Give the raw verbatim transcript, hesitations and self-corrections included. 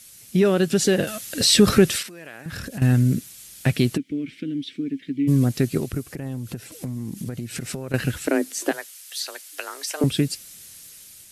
Ja, dit was 'n so groot voorreg. Um, ek het 'n paar films voor dit gedoen, maar toe ek die oproep kry om te om by die vervaardiger gevra het, stel ek sal ek belangstel om so iets